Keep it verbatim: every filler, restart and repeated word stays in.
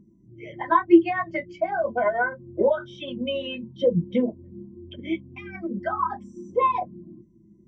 and I began to tell her what she needed to do. And God said,